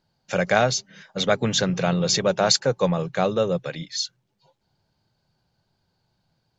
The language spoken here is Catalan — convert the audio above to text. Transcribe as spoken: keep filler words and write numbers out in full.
Fracàs es va concentrar en la seva tasca com a alcalde de París.